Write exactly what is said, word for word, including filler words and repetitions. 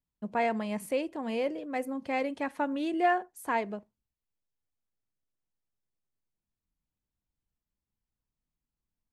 O pai e a mãe aceitam ele, mas não querem que a família saiba.